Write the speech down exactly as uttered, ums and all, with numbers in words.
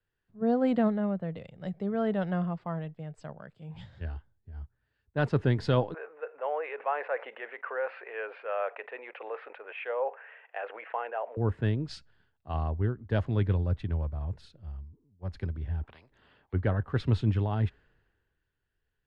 really don't know what they're doing. Like, they really don't know how far in advance they're working. Yeah, yeah. That's the thing. So the, the only advice I could give you, Chris, is uh, continue to listen to the show as we find out more things. Uh, we're definitely going to let you know about um, what's going to be happening. We've got our Christmas in July